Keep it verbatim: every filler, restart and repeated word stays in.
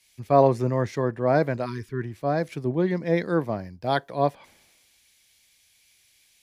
and follows the North Shore Drive and I thirty-five to the William A. Irvine, docked off